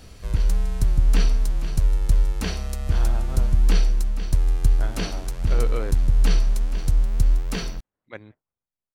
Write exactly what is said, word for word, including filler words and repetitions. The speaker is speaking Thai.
เออเออมัน